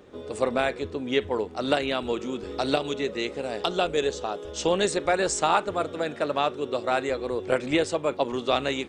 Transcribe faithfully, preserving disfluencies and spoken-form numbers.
तो फरमाया कि तुम ये पढ़ो, अल्लाह यहाँ मौजूद है, अल्लाह मुझे देख रहा है, अल्लाह मेरे साथ है। सोने से पहले सात मरतबा इन कलमात को दोहरा लिया करो, रट लिया सबक। अब रोजाना ये